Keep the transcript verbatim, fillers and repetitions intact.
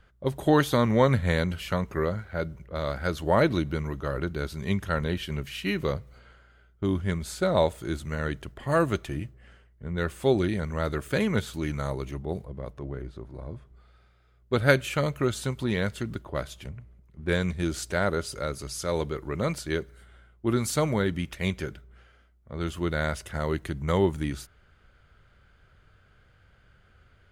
Of course, on one hand, Shankara had, uh, has widely been regarded as an incarnation of Shiva, who himself is married to Parvati, and they're fully and rather famously knowledgeable about the ways of love. But had Shankara simply answered the question, then his status as a celibate renunciate would in some way be tainted. Others would ask how he could know of these